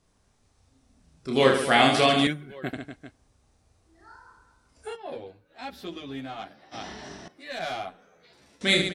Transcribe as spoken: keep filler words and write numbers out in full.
The Lord frowns on you? No, absolutely not. Uh, yeah. I mean,